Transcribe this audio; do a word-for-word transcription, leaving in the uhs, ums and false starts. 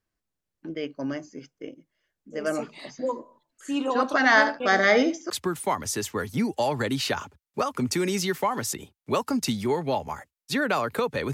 de cómo es este, de ver las cosas. Yo para, para eso... Expert pharmacist where you already shop. Welcome to an easier pharmacy. Welcome to your Walmart. Zero dollar copay with